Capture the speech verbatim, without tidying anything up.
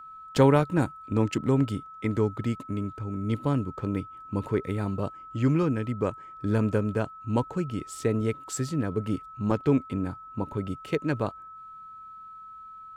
ꯆꯥꯎꯔꯥꯛꯅ ꯅꯣꯡꯆꯨꯞꯂꯣꯝꯒꯤ Indo Greek ꯅꯤꯡꯊꯧ ꯅꯤꯄꯥꯟꯕꯨ ꯈꯪꯅꯩ, ꯃꯈꯣꯏ ꯑꯌꯥꯝꯕ ꯌꯨꯝꯂꯣꯟꯅꯔꯤꯕ ꯂꯝꯗꯝꯗ ꯃꯈꯣꯏꯒꯤ ꯁꯦꯟꯌꯦꯛ ꯁꯤꯖꯤꯟꯅꯕꯒꯤ ꯃꯇꯨꯡ ꯏꯟꯅ ꯃꯈꯣꯏꯒꯤ ꯈꯦꯠꯅꯕ